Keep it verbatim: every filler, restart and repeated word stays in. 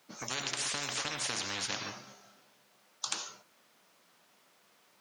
Wird Saint Francis Museum.